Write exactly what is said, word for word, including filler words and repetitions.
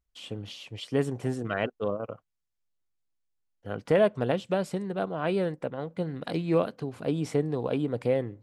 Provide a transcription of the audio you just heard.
مش مش مش لازم تنزل مع عيال صغيرة. انا قلت لك ملهاش بقى سن بقى معين، انت ممكن اي وقت وفي اي سن واي مكان.